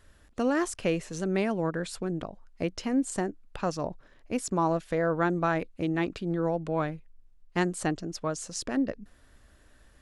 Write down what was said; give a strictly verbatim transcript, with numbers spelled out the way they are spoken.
The last case is a mail-order swindle, a ten-cent puzzle, a small affair run by a nineteen-year-old boy, and sentence was suspended.